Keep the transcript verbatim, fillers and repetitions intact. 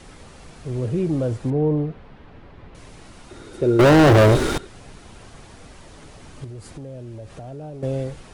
वही मज़मून चल रहा है जिसमें अल्लाह ताला ने